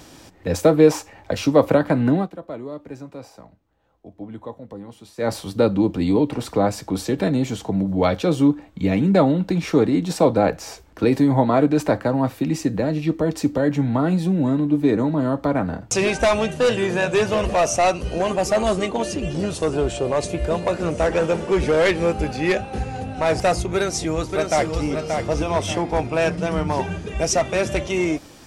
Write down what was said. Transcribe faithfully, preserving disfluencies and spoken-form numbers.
Desta vez, a chuva fraca não atrapalhou a apresentação. O público acompanhou sucessos da dupla e outros clássicos sertanejos como Boate Azul e Ainda Ontem Chorei de Saudades. Cleiton e Romário destacaram a felicidade de participar de mais um ano do Verão Maior Paraná. A gente está muito feliz, né? Desde o ano passado. O ano passado nós nem conseguimos fazer o show. Nós ficamos para cantar, cantamos com o Jorge no outro dia. Mas está super ansioso para estar aqui, fazer o nosso show completo, né, meu irmão? Essa festa que...